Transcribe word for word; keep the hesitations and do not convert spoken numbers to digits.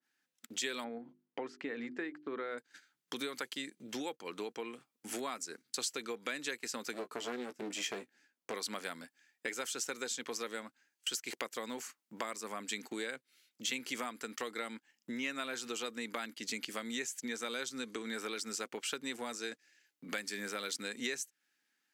dzielą polskie elity i które budują taki duopol, duopol władzy. Co z tego będzie, jakie są tego korzenie, o tym dzisiaj porozmawiamy. Jak zawsze serdecznie pozdrawiam wszystkich patronów. Bardzo wam dziękuję. Dzięki wam ten program nie należy do żadnej bańki. Dzięki wam jest niezależny, był niezależny za poprzedniej władzy, będzie niezależny, jest